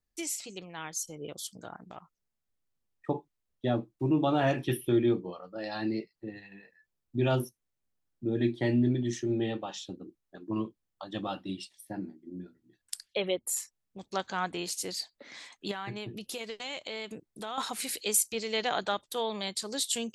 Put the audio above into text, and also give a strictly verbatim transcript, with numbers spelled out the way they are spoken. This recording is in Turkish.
Siz filmler seviyorsun galiba. Çok, ya bunu bana herkes söylüyor bu arada. Yani e, biraz böyle kendimi düşünmeye başladım. Yani bunu acaba değiştirsem mi bilmiyorum. Yani. Evet, mutlaka değiştir. Yani bir kere e, daha hafif esprilere adapte olmaya çalış. Çünkü